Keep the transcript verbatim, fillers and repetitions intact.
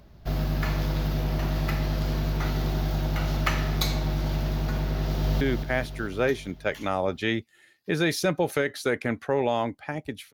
Pasteurization technology is a simple fix that can prolong package